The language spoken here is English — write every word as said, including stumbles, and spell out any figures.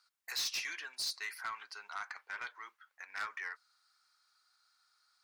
As students, they founded an a cappella group, and now they're